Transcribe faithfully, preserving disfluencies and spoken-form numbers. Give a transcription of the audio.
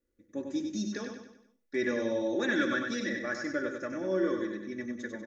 poquitito, pero bueno, lo mantiene, va siempre al oftalmólogo, que le tiene mucha confianza.